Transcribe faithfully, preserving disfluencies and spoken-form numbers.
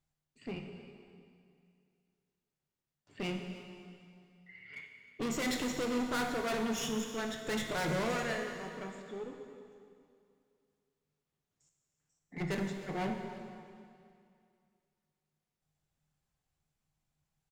Sim. Sim. E sentes que isso teve impacto agora nos, nos planos que tens para agora ou para o futuro? Em termos de trabalho?